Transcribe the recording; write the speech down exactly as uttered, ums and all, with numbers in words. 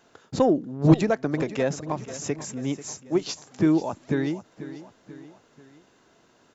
So, would you like to make a guess of the six needs? Which two or three